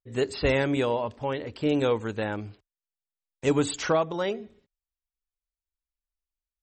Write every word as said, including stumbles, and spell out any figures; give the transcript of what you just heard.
that Samuel appoint a king over them. It was troubling.